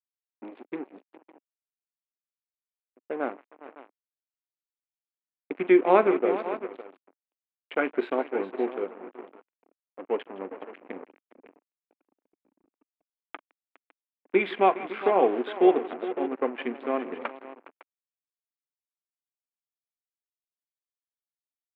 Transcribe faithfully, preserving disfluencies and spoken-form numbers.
I don't know. If you do either of those things, change the sample and put a voice control. These smart controls for the on the drum machine design here